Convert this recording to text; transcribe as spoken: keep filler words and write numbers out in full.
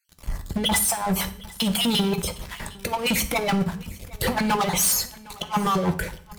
Nesaf i gyd doedd dim cynnwys amlwg